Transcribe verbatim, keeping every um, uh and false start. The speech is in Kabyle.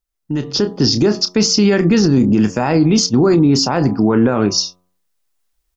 Nettat tezga tettqissi argaz deg lefɛayel-is d wayen yesɛa deg wallaɣ-is.